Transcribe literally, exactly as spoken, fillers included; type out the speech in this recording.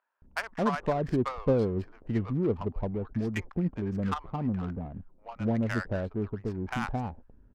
I have tried to expose to the view of the public more distinctly than is commonly done one of the characters of the recent past.